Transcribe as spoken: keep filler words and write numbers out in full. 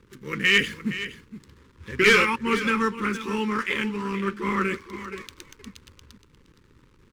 Bonnie, Bonnie. Because I almost never press home or anvil on recording.